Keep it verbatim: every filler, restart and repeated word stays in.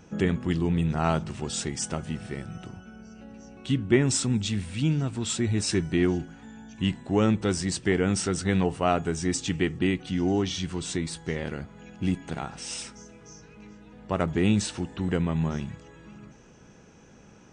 tempo iluminado você está vivendo. Que bênção divina você recebeu e quantas esperanças renovadas este bebê que hoje você espera lhe traz. Parabéns, futura mamãe.